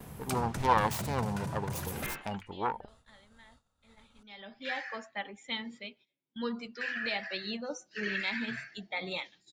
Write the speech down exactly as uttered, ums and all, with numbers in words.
It will ensure steering the other states and the world. Además, en la genealogía costarricense, multitud de apellidos y linajes italianos.